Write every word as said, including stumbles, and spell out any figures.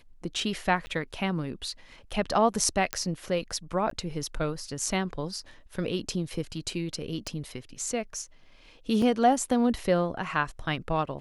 the chief factor at Kamloops, kept all the specks and flakes brought to his post as samples from eighteen fifty-two to eighteen fifty-six, he had less than would fill a half-pint bottle.